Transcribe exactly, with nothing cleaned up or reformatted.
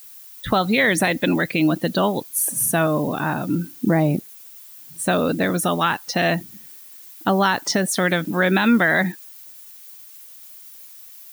twelve years, I'd been working with adults. So, um, right. So there was a lot to, a lot to sort of remember.